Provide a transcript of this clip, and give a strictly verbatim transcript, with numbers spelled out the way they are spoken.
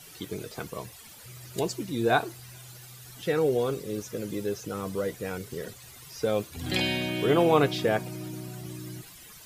keeping the tempo. Once we do that, channel one is going to be this knob right down here. So we're going to want to check